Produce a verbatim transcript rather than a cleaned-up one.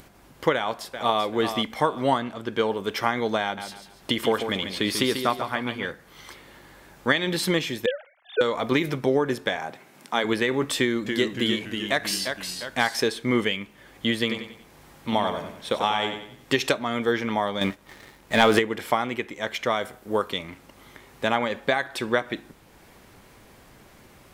put out uh, was the part one of the build of the Triangle Labs D-Force Mini. So you see it's not behind me here. Ran into some issues there. So I believe the board is bad. I was able to get the, the X-axis moving using Marlin. So I dished up my own version of Marlin, and I was able to finally get the X drive working. Then I went back to rep